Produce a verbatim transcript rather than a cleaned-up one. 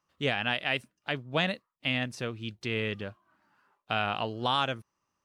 Yeah, and I I, I went and so he did uh, a lot of